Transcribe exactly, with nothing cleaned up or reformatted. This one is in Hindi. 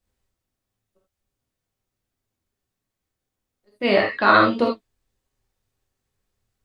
से यार काम तो